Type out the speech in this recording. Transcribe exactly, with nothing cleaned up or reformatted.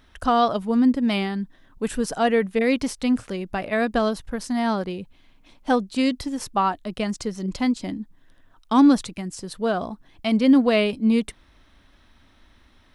call of woman to man, which was uttered very distinctly by Arabella's personality, held Jude to the spot against his intention, almost against his will, and in a way new to